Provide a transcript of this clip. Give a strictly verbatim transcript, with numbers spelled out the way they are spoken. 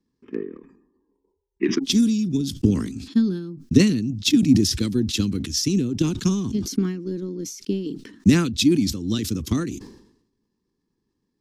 It's Judy was boring. Hello. Then Judy discovered Chumba Casino dot com. It's my little escape. Now Judy's the life of the party.